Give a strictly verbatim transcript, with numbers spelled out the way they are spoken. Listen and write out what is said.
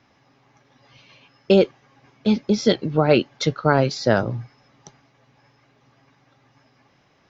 It it isn't right to cry so.